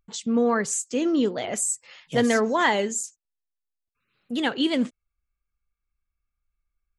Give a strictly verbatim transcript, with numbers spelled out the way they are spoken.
more stimulus yes. than there was, you know, even